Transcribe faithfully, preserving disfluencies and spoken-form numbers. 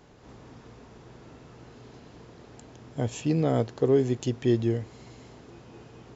афина открой википедию